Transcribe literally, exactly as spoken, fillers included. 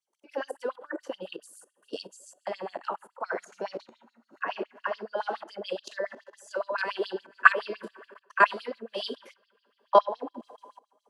because the opportunities is uh, of course, but I I love the nature, so I I I would make all